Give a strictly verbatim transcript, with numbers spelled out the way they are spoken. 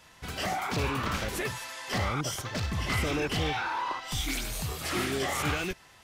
取るに立つ。なんだそれ。その方が上を貫く。